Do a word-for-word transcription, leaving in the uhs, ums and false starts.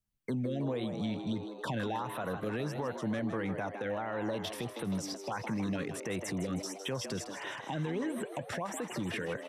in one way, you, you kind of laugh at it, but it is worth remembering that there are alleged victims back in the United States who want justice. And there is a prosecutor